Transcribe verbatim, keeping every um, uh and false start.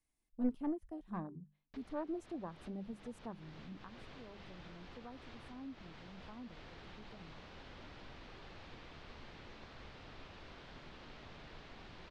When Kenneth got home, he told Mister Watson of his discovery and asked the old gentleman to write to the sign painter and find out what to be done.